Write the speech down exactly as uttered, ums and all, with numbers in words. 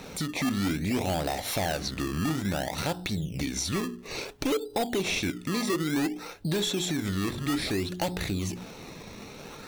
particulier durant la phase de mouvement rapide des yeux peut empêcher les animaux de se souvenir de choses apprises